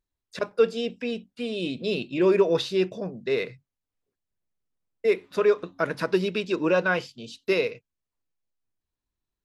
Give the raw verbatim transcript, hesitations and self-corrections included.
チャット ジーピーティー にいろいろ教え込んで、でそれをあのチャット ジーピーティー を占い師にして、